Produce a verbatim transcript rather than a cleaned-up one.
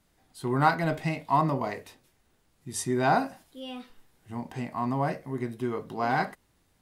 So we're not going to paint on the white. You see that? Yeah. We don't paint on the white. We're going to do a black.